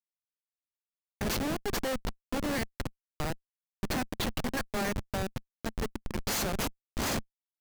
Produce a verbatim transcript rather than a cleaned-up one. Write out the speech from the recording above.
As long as they consider it the temperature cannot rise above the substance.